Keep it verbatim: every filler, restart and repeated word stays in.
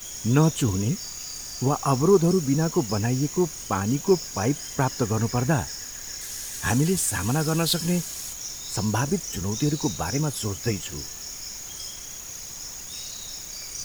नचुहुने वा अवरोधहरू बिनाको बनाइएको पानीको पाइप प्राप्त गर्नुपर्दा हामीले सामना गर्न सक्ने सम्भावित चुनौतीहरूको बारेमा सोच्दैछु।